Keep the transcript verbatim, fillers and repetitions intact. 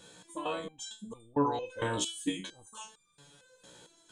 Find the world has feet of clay.